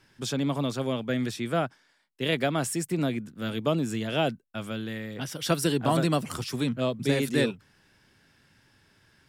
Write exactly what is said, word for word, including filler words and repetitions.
בשנים האחרונות עכשיו הוא ארבעים ושבע, תראה, גם האסיסטים והריבאונדים זה ירד, אבל... עכשיו זה ריבאונדים אבל חשובים, זה ההבדל.